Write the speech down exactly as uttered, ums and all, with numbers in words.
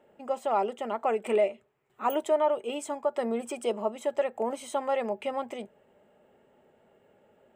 सह आलोचना करथिले। आलोचनारू एही संकेत मिलिछि जे भविष्यत कौनसी समय मुख्यमंत्री